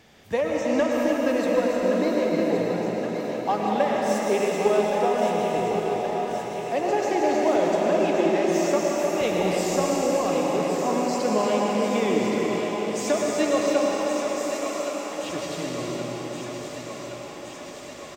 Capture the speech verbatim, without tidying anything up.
There is nothing that is worth living for unless it is worth dying for. And as I say those words, maybe there's something or someone that comes to mind for you. Something or something.